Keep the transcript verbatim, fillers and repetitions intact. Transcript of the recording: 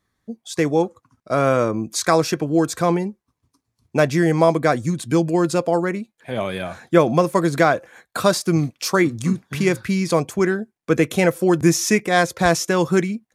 Stay woke. Um, scholarship awards coming. Nigerian Mamba got youths billboards up already. Hell yeah. Yo, motherfuckers got custom trait youth P F Ps on Twitter, but they can't afford this sick ass pastel hoodie.